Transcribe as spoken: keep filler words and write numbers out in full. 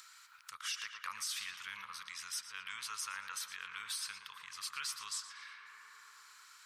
Da steckt ganz viel drin, also dieses Erlösersein, dass wir erlöst sind durch Jesus Christus.